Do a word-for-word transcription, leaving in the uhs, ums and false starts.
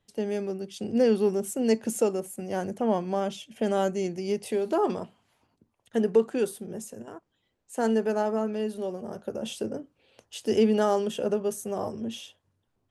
İşte memurluk için ne uzalasın ne kısalasın. Yani tamam maaş fena değildi, yetiyordu ama hani bakıyorsun mesela senle beraber mezun olan arkadaşların işte evini almış, arabasını almış.